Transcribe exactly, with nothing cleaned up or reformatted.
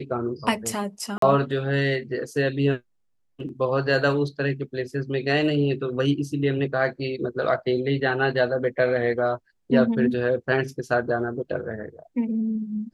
ठिकानों पे। अच्छा अच्छा। और जो है जैसे अभी हम बहुत ज्यादा उस तरह के प्लेसेस में गए नहीं है, तो वही इसीलिए हमने कहा कि मतलब अकेले ही जाना ज्यादा बेटर रहेगा या फिर हम्म जो है फ्रेंड्स के साथ जाना बेटर रहेगा। हम्म।